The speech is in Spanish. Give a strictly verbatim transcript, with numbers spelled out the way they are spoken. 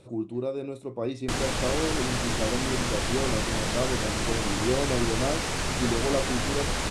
cultura de nuestro país siempre ha estado implicada en mi educación, al fin y al cabo, tanto con el idioma y demás, y luego la cultura